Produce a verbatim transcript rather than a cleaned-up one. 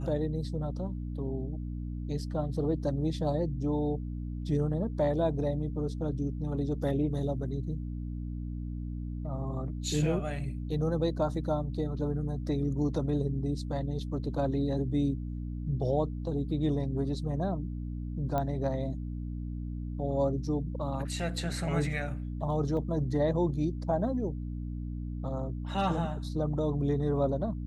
पहले नहीं सुना था। तो इसका आंसर भाई तन्वी शायद, जो जिन्होंने ना पहला ग्रैमी पुरस्कार जीतने वाली जो पहली महिला बनी थी। और अच्छा इन्हों भाई। इन्होंने भाई काफी काम किया, मतलब इन्होंने तेलुगु, तमिल, हिंदी, स्पेनिश, पुर्तगाली, अरबी, बहुत तरीके की लैंग्वेजेस में ना गाने गाए हैं। और जो आ, अच्छा अच्छा, समझ और गया। और जो अपना जय हो गीत था ना, जो हाँ हाँ। स्लम स्लम डॉग मिलियनेयर वाला ना,